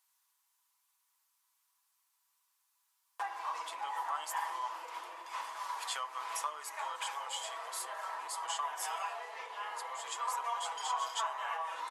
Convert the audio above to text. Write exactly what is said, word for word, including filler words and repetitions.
Dzień dobry Państwu. Chciałbym całej społeczności osób niesłyszących złożyć najserdeczniejsze życzenia